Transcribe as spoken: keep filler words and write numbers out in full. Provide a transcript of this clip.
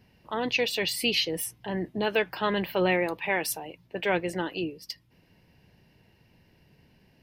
Onchocerciasis, another common filarial parasite, the drug is not used.